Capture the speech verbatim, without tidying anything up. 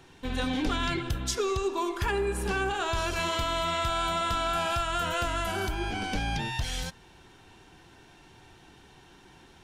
당장만 주고 간 사람